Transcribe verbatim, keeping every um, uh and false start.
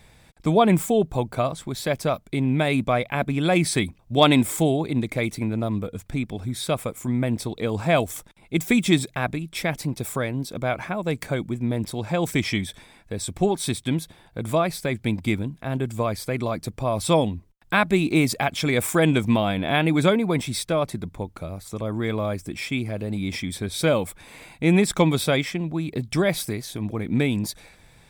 The One in Four podcast was set up in May by Abby Lacey, one in four indicating the number of people who suffer from mental ill health. It features Abby chatting to friends about how they cope with mental health issues, their support systems, advice they've been given and advice they'd like to pass on. Abby is actually a friend of mine, and it was only when she started the podcast that I realised that she had any issues herself. In this conversation, we address this and what it means.